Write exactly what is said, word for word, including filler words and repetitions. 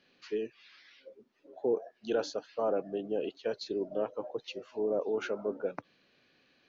Mbere ko Nyirasafari amenya icyatsi runaka ko kivura uje amugana.